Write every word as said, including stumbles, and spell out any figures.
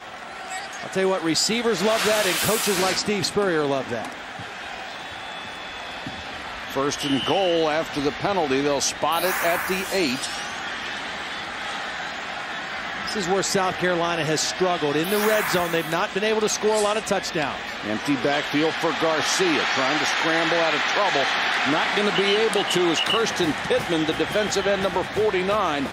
I'll tell you what, receivers love that, and coaches like Steve Spurrier love that. First and goal after the penalty. They'll spot it at the eight. This is where South Carolina has struggled. In the red zone, they've not been able to score a lot of touchdowns. Empty backfield for Garcia, trying to scramble out of trouble. Not going to be able to is Kirsten Pittman, the defensive end, number forty-nine.